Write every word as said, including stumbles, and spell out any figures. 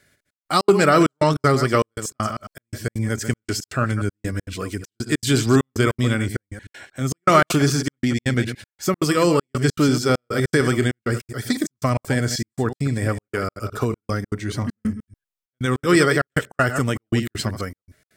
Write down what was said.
I'll admit I was wrong because I was like, oh, that's not anything that's going to just turn into the image. Like, it's, it's just rules. They don't mean anything. And it's like, no, actually, this is going to be the image. Someone was like, oh, like, if this was, uh, I guess they have like an image. I think it's Final Fantasy fourteen. They have like a, a coded language or something. And they were like, oh, yeah, they got cracked in like a week or something.